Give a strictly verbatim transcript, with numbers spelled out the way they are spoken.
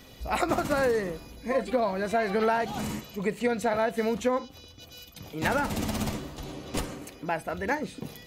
Vamos ahí. Let's go. Ya sabéis, con like, suscripción se agradece mucho. Y nada, bastante nice.